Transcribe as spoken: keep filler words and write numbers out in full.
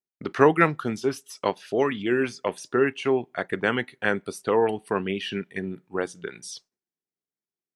The program consists of four years of spiritual, academic and pastoral formation in residence.